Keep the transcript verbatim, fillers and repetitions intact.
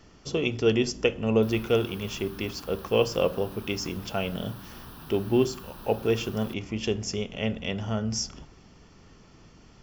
also introduced technological initiatives across our properties in China to boost operational efficiency and enhance